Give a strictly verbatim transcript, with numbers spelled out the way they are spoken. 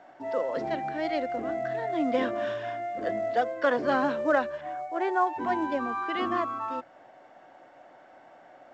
どうしたら帰れるかわからないんだよ。だからさ、ほら、俺のおっぽにでもくるなって。